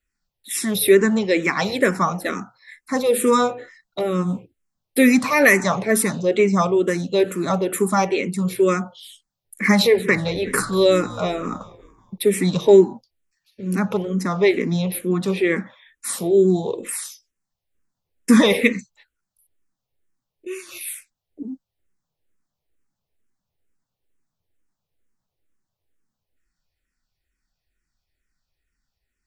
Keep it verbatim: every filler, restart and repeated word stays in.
是学的那个牙医的方向。他就说，嗯，对于他来讲，他选择这条路的一个主要的出发点，就说还是本着一颗呃，就是以后，嗯那不能叫为人民服务，就是服务，对，